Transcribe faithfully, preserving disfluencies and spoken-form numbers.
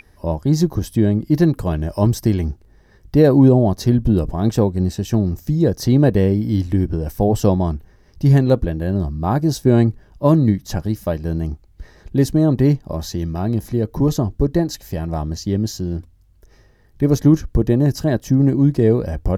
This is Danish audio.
og risikostyring i den grønne omstilling. Derudover tilbyder brancheorganisationen fire temadage i løbet af forsommeren. De handler blandt andet om markedsføring og ny tarifvejledning. Læs mere om det og se mange flere kurser på Dansk Fjernvarmes hjemmeside. Det var slut på denne treogtyvende udgave af podcast.